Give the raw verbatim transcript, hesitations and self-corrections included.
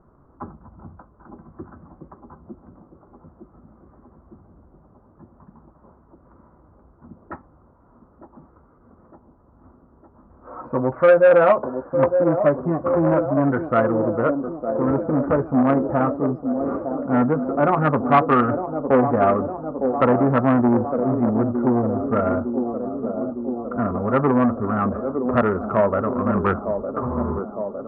So we'll try that out and see if I can't clean up the underside a little bit. So we're just going to try some light passes. Uh, this I don't have a proper full gouge, but I do have one of these easy wood tools. Uh, I don't know, whatever the one with the round cutter is called. I don't remember.